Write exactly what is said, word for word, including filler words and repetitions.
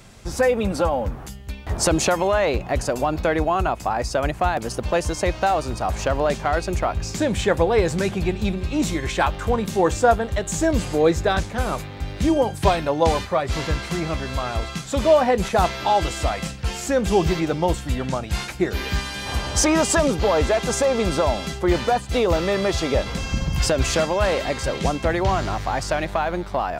The Saving Zone. Some Chevrolet, exit one thirty-one off I seventy-five is the place to save thousands off Chevrolet cars and trucks. Sims Chevrolet is making it even easier to shop twenty-four seven at sims boys dot com. You won't find a lower price within three hundred miles, so go ahead and shop all the sites. Sims will give you the most for your money, period. See the Sims Boys at the Saving Zone for your best deal in mid-Michigan. Sims Chevrolet, exit one thirty-one off I seventy-five in Clio.